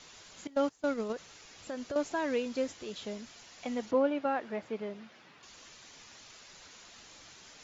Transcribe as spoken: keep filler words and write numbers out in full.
Siloso Road, Sentosa Ranger Station, and the Boulevard Residence.